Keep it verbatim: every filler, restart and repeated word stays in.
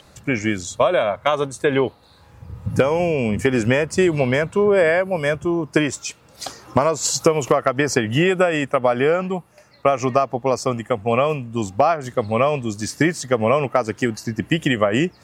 prejuízos. Olha, a casa destelhou. Então, infelizmente, o momento é um momento triste. Mas nós estamos com a cabeça erguida e trabalhando para ajudar a população de Campo Mourão, dos bairros de Campo Mourão, dos distritos de Campo Mourão, no caso aqui o distrito de Pique e Ivaí.